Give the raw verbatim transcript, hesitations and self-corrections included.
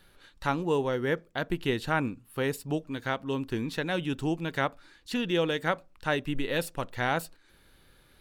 ทั้ง ดับเบิลยู ดับเบิลยู ดับเบิลยู ดอท แอปพลิเคชัน Facebook นะครับรวมถึง Channel YouTube นะครับชื่อเดียวเลยครับ Thai พี บี เอส Podcast